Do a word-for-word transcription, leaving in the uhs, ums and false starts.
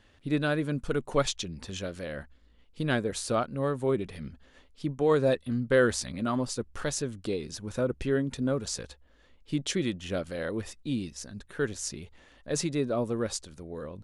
He did not even put a question to Javert. He neither sought nor avoided him. He bore that embarrassing and almost oppressive gaze without appearing to notice it. He treated Javert with ease and courtesy, as he did all the rest of the world.